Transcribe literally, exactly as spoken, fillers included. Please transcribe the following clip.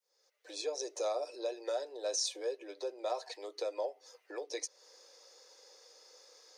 Plusieurs États, l'Allemagne, la Suède, le Danemark notamment, l'ont expérimenté.